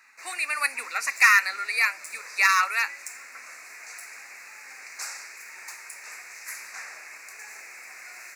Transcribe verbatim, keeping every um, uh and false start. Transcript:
พวกนี้มันวันหยุดราชการนะรู้หรือยังหยุดยาวด้วย